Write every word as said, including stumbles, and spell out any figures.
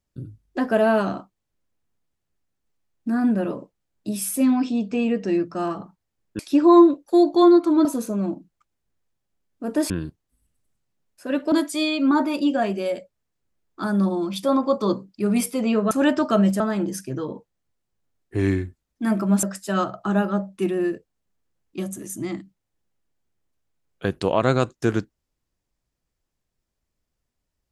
うん。だから、なんだろう、一線を引いているというか、基本、高校の友達はその、私、うん。それ友達まで以外で、あの、人のことを呼び捨てで呼ば、それとかめっちゃないんですけど、へえ。なんかめちゃくちゃ抗ってるやつですね。えっと、抗ってる